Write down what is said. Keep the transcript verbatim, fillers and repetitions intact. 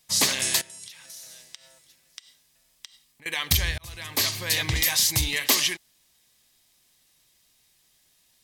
Nedám čaj, ale dám kafe, je mi jasný, jakože